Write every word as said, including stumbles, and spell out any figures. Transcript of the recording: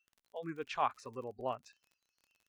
only the chalk's a little blunt.